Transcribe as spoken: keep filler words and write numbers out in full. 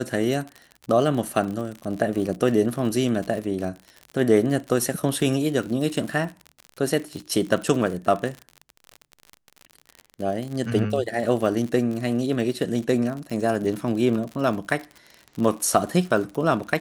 Tôi thấy á, đó là một phần thôi, còn tại vì là tôi đến phòng gym là tại vì là tôi đến là tôi sẽ không suy nghĩ được những cái chuyện khác. Tôi sẽ chỉ, chỉ tập trung vào để tập ấy. Đấy, như tính tôi Ừm. thì hay overthinking, hay nghĩ mấy cái chuyện linh tinh lắm. Thành ra là đến phòng gym nó cũng là một cách, một sở thích và cũng là một cách